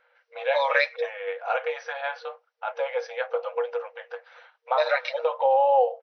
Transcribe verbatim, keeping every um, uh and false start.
Mira, correcto. Eh, ahora que dices eso, antes de que sigas, perdón por interrumpirte, más me tocó